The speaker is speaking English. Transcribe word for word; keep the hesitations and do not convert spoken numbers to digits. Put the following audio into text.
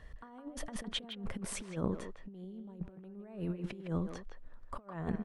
I was as a gem concealed, me my burning ray revealed. Quran.